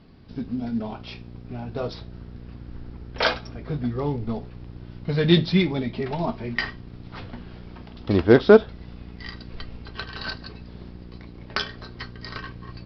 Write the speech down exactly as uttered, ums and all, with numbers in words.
fitting that notch. Yeah, it does. I could be wrong though, because I did see it when it came off. I... Can you fix it?